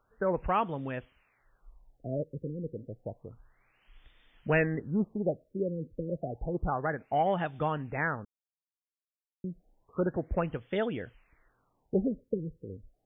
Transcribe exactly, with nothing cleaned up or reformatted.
still a problem with uh, economic infrastructure. When you see that C N N, Spotify, PayPal, Reddit all have gone down, critical point of failure, this is faster